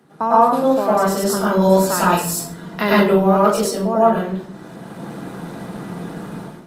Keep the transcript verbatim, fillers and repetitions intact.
Powerful forces on both sides, and the war is important.